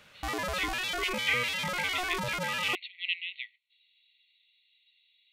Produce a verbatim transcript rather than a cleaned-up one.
There was renewed commitment to relate to one another.